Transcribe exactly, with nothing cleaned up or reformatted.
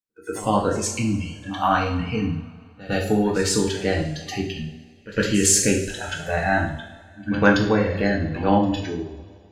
But the Father is in me, and I in him. Therefore they sought again to take him. But he escaped out of their hand, and went away again beyond Jordan,